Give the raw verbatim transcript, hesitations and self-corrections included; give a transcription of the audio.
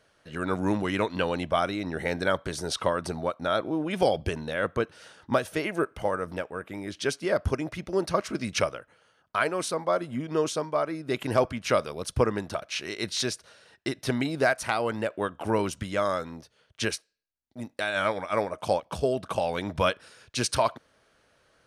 You're in a room where you don't know anybody and you're handing out business cards and whatnot. We've all been there. But my favorite part of networking is just, yeah, putting people in touch with each other. I know somebody, you know somebody, they can help each other. Let's put them in touch. It's just, it to me, that's how a network grows beyond just, I don't, I don't want to call it cold calling, but just talk.